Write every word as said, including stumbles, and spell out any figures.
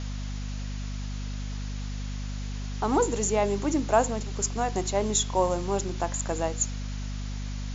а мы с друзьями будем праздновать выпускной от начальной школы можно так сказать